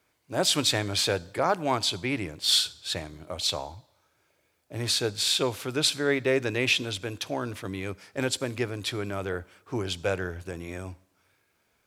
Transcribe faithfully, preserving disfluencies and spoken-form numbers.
That's when Samuel said, God wants obedience, Samuel, uh, Saul. And he said, so for this very day, the nation has been torn from you, and it's been given to another who is better than you.